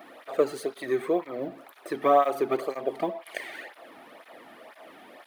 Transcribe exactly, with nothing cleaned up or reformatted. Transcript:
face à ce petit défaut, mais bon, c'est pas, c'est pas très important.